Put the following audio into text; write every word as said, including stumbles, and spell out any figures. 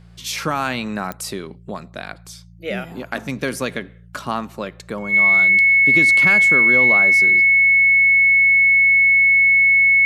trying not to want that. Yeah. yeah. I think there's like a conflict going on because Catra realizes